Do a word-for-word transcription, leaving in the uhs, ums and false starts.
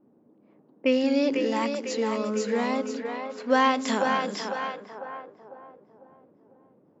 Pin it like your red sweater.